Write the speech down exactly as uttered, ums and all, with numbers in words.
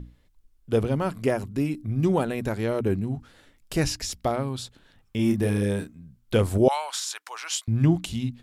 de vraiment regarder, nous, à l'intérieur de nous, qu'est-ce qui se passe et de, de voir si c'est pas juste nous qui